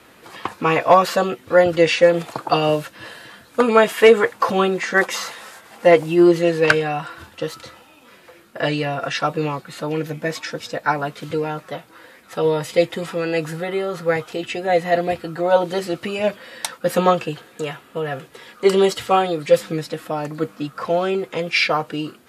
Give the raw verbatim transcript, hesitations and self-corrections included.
my awesome rendition of one of my favorite coin tricks that uses a uh, just a, uh, a Sharpie marker. So one of the best tricks that I like to do out there. So uh, stay tuned for my next videos where I teach you guys how to make a gorilla disappear with a monkey. Yeah, whatever. This is Mister Fire, and you've just been mystified with the coin and Sharpie